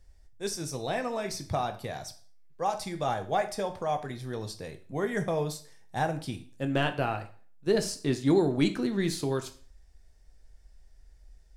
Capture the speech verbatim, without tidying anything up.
This is the Land and Legacy Podcast, brought to you by Whitetail Properties Real Estate. We're your hosts, Adam Keith and Matt Dye. This is your weekly resource